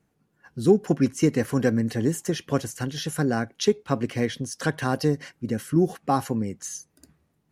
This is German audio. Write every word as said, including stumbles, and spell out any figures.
So publiziert der fundamentalistisch-protestantische Verlag Chick Publications Traktate wie Der Fluch Baphomets.